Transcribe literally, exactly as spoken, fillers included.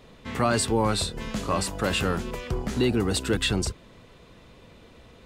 Price wars, cost pressure, legal restrictions,